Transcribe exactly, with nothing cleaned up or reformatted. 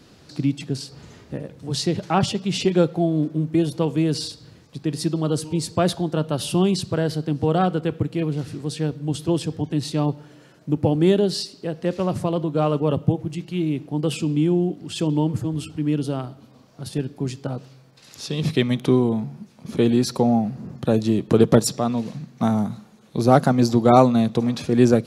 críticas. É, você acha que chega com um peso, talvez, de ter sido uma das principais contratações para essa temporada, até porque você já mostrou o seu potencial no Palmeiras, e até pela fala do Galo agora há pouco, de que quando assumiu, o seu nome foi um dos primeiros a, a ser cogitado. Sim, fiquei muito feliz com para de poder participar, no, na, usar a camisa do Galo, né? Estou muito feliz aqui.